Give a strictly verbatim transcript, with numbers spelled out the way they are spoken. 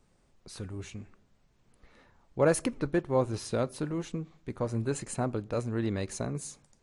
solution. What I skipped a bit was the third solution, because in this example it doesn't really make sense.